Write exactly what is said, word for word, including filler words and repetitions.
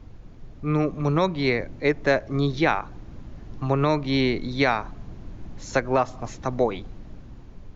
Ну, многие — это не я. Многие я согласна с тобой.